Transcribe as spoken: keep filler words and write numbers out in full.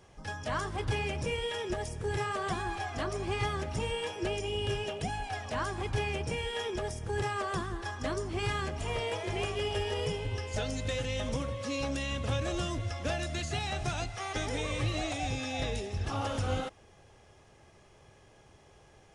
चाहते दिल मुस्कुरा, नम है आंखें मेरी, चाहते दिल मुस्कुरा, नम है आंखें मेरी। संग तेरे मुट्ठी में भर लूं गर्दिशे वक्त भी।